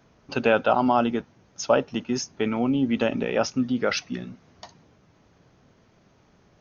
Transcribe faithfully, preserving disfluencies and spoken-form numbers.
konnte der damalige Zweitligist Benoni wieder in der ersten Liga spielen.